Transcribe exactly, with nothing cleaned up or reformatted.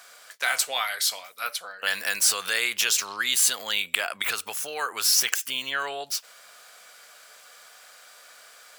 That's why I saw it. That's right. And and so they just recently got, because before it was sixteen-year-olds.